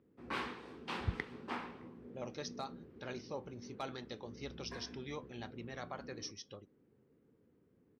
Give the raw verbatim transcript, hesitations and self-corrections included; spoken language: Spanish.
La orquesta realizó principalmente conciertos de estudio en la primera parte de su historia.